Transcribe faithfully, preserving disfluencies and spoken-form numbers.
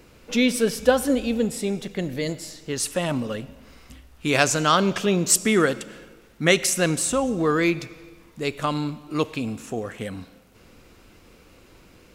Jesus doesn't even seem to convince his family. He has an unclean spirit, makes them so worried they come looking for him.